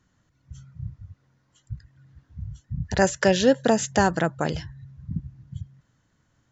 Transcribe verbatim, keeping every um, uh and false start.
расскажи про ставрополь